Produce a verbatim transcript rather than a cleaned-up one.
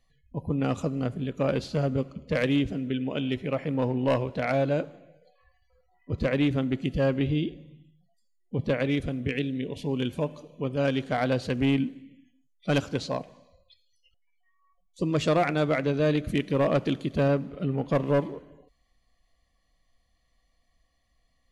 وكنا أخذنا في اللقاء السابق تعريفا بالمؤلف رحمه الله تعالى، وتعريفا بكتابه، وتعريفا بعلم أصول الفقه، وذلك على سبيل الاختصار. ثم شرعنا بعد ذلك في قراءة الكتاب المقرر